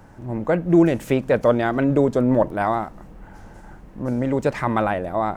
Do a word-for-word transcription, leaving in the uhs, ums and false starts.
ผมก็ดู Netflix แต่ตอนนี้มันดูจนหมดแล้วอ่ะมันไม่รู้จะทำอะไรแล้วอ่ะ